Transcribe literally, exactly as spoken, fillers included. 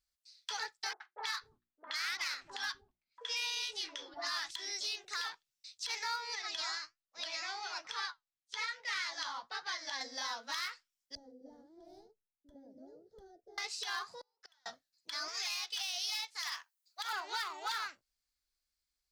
马马车，飞进谷的丝巾头，牵动了牛，我也弄了扣，三个老爸爸乐乐娃，乐乐黑，乐龙头的小虎狗，能来给叶子，汪汪汪。